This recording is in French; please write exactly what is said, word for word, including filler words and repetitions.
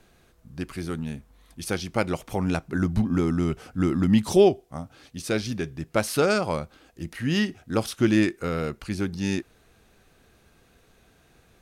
des prisonniers. Il ne s'agit pas de leur prendre la, le, le, le, le, le micro. Hein. Il s'agit d'être des passeurs. Et puis, lorsque les euh, prisonniers